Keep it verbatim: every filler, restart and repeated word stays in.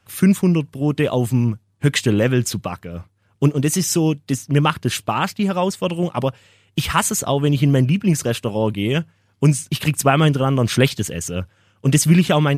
fünfhundert Brote auf dem höchsten Level zu backen. Und, und das ist so, das, mir macht das Spaß, die Herausforderung, aber ich hasse es auch, wenn ich in mein Lieblingsrestaurant gehe und ich krieg zweimal hintereinander ein schlechtes Essen. Und das will ich auch mein,